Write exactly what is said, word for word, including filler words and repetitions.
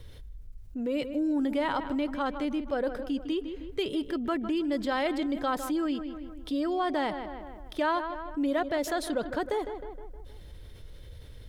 में हून गै अपने खाते दी परख कीती ते इक बड्डी नजायज निकासी होई। केह् होआ दा ऐ? क्या मेरा पैसा सुरक्खत ऐ?